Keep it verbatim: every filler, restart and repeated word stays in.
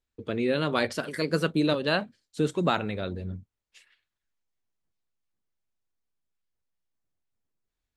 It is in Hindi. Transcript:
तो पनीर है ना, व्हाइट सा हल्का हल्का सा पीला हो जाए, तो इसको बाहर निकाल देना।